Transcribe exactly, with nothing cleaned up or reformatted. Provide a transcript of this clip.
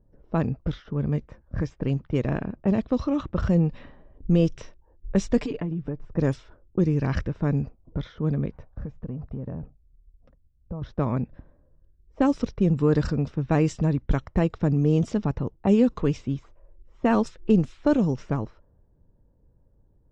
van persone met gestremthede. En ek wil graag begin met 'n stukkie uit die Wetskrif oor die regte van persone met gestremthede. Daar staan: selfverteenwoordiging verwys na die praktyk van mense wat hul eie kwessies self en vir hulself